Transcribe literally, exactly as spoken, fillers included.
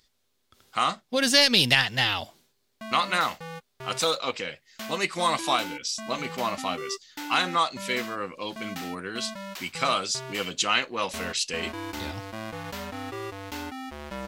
Huh? What does that mean, not now? Not now. I'll tell okay, let me quantify this. Let me quantify this. I am not in favor of open borders because we have a giant welfare state. Yeah.